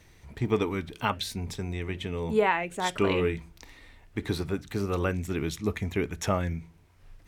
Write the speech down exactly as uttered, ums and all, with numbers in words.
people that were absent in the original yeah, exactly. story because of the because of the lens that it was looking through at the time.